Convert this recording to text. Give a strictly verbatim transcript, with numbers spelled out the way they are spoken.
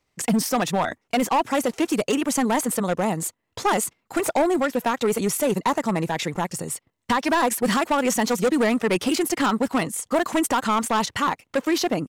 and so much more. And is all priced at fifty to eighty percent less than similar brands. Plus, Quince only works with factories that use safe and ethical manufacturing practices. Pack your bags with high-quality essentials you'll be wearing for vacations to come with Quince. Go to quince dot com slash pack for free shipping